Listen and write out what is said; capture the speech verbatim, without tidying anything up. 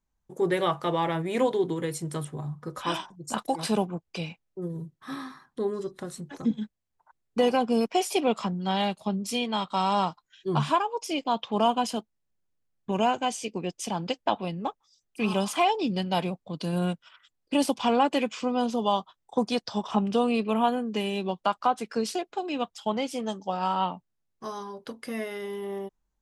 그 내가 아까 말한 위로도 노래 진짜 좋아. 그 가사도 나 꼭 진짜. 들어볼게. 응. 너무 좋다, 진짜. 내가 그 페스티벌 간 날 권진아가 아, 응. 할아버지가 돌아가셨 돌아가시고 며칠 안 됐다고 했나? 좀 이런 사연이 있는 날이었거든. 그래서 발라드를 부르면서 막 거기에 더 감정이입을 하는데 막 나까지 그 슬픔이 막 전해지는 거야. 아, 어떡해.